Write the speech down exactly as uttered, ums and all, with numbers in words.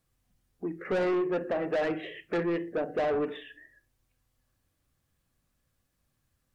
We pray that by thy Spirit that thou wouldst